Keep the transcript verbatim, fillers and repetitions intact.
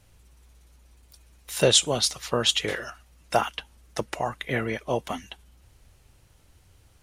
This was the first year that the park area opened.